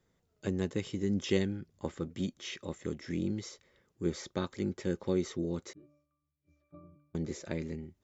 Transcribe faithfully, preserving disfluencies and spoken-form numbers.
Another hidden gem of a beach of your dreams with sparkling turquoise water on this island.